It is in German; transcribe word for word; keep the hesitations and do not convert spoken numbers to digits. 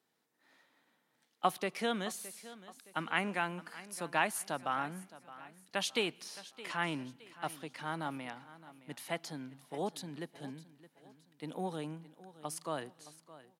Auf der Kirmes, am Eingang zur Geisterbahn, da steht kein Afrikaner mehr mit fetten, roten Lippen, den Ohrring aus Gold.